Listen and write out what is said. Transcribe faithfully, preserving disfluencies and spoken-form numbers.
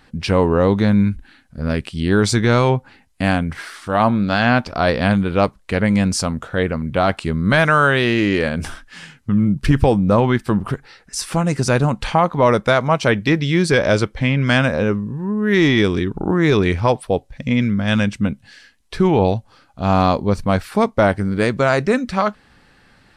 Joe Rogan like years ago. And from that, I ended up getting in some Kratom documentary, and people know me from. It's funny because I don't talk about it that much. I did use it as a pain man, a really, really helpful pain management tool uh, with my foot back in the day, but I didn't talk.